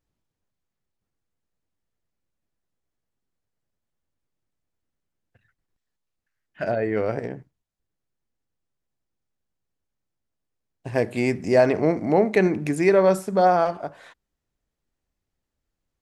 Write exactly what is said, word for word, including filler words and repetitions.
ايوه ايوه. اكيد يعني مم- ممكن جزيرة بس بقى.